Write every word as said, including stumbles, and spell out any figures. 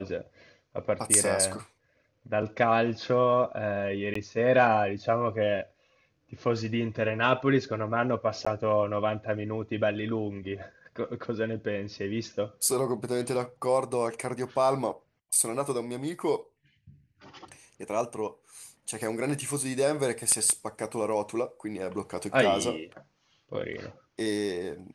a partire Pazzesco. dal calcio. Eh, ieri sera diciamo che i tifosi di Inter e Napoli secondo me hanno passato novanta minuti belli lunghi. Co- cosa ne pensi? Hai visto? Sono completamente d'accordo. Al cardiopalma sono andato da un mio amico e tra l'altro c'è che è un grande tifoso di Denver che si è spaccato la rotula, quindi è bloccato in casa. Ai, poverino. E